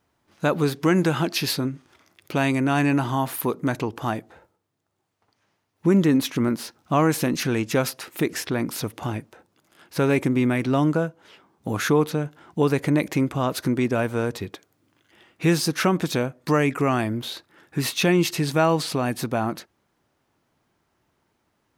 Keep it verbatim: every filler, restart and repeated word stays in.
That was Brenda Hutchison playing a nine and a half foot metal pipe. Wind instruments are essentially just fixed lengths of pipe, so they can be made longer or shorter, or their connecting parts can be diverted. Here's the trumpeter, Bray Grimes, who's changed his valve slides about